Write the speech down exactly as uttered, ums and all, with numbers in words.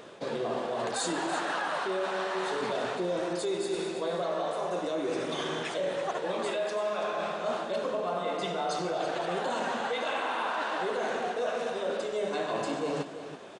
对吧？哇，是，对啊，是的，对啊，所以是我要把把放得比较远。哎，我们别再装了啊！要不把你眼镜拿出来？没带，没带，没带。那那今天还好，今天。